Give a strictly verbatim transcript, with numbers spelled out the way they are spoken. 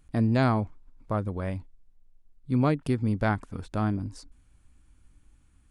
And now, by the way, you might give me back those diamonds.